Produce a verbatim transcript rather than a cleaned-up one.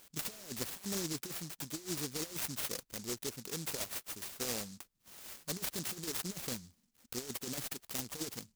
Besides, a family with different degrees of relationship and with different interests is formed, and this contributes nothing towards domestic tranquility.